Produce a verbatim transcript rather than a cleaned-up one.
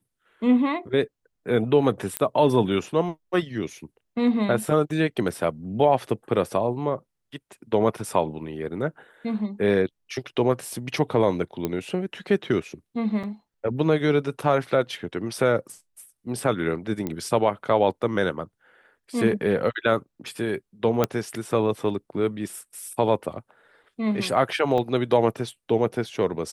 Hı hı. Ve e, domatesi de az alıyorsun ama yiyorsun. Hı Yani hı. sana diyecek ki mesela bu hafta pırasa alma, git domates al bunun yerine. Hı hı. E, çünkü domatesi birçok alanda kullanıyorsun ve tüketiyorsun. Hı hı. E, buna göre de tarifler çıkartıyor. Mesela misal veriyorum, dediğin gibi sabah kahvaltıda menemen. Hı İşte hı. e, öğlen işte domatesli salatalıklı bir s- salata. Hı E hı. İşte akşam olduğunda bir domates domates çorbası.